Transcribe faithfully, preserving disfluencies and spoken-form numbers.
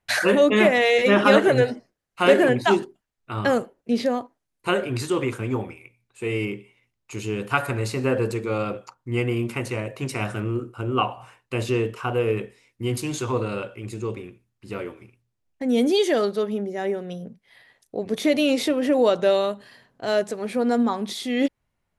因为因为 OK，他的影有可能，他有可能到，的影视啊、嗯，你说，他的影视作品很有名，所以就是他可能现在的这个年龄看起来听起来很很老，但是他的年轻时候的影视作品比较有名。他年轻时候的作品比较有名，我不确定是不是我的，呃，怎么说呢，盲区。